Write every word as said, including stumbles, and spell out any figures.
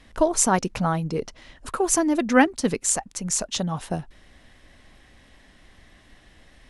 Of course I declined it. Of course I never dreamt of accepting such an offer.